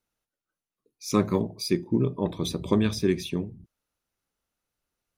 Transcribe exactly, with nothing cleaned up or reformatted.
Cinq ans s'écoulent entre sa première sélection